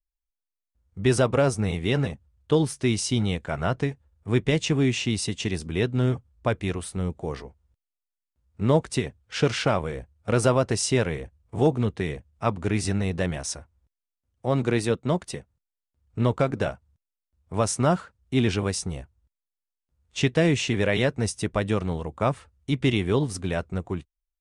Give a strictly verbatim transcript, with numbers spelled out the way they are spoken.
Безобразные вены, толстые синие канаты, выпячивающиеся через бледную папирусную кожу. Ногти шершавые, розовато-серые, вогнутые, обгрызенные до мяса. Он грызет ногти? Но когда? Во снах или же во сне? Читающий вероятности подернул рукав и перевел взгляд на куль.